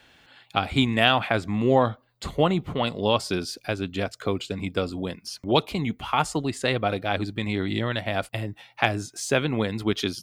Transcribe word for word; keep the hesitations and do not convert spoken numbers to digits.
Uh, he now has more twenty-point losses as a Jets coach than he does wins. What can you possibly say about a guy who's been here a year and a half and has seven wins, which is